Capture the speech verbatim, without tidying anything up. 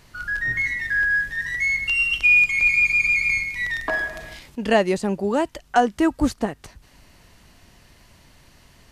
Ràdio Sant Cugat, al teu costat.